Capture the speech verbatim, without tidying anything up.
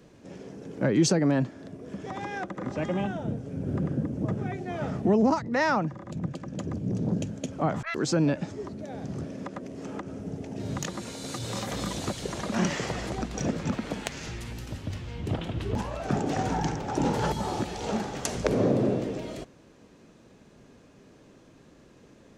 All right, you're second man. Second man? Right now. We're locked down. All right, we're sending it.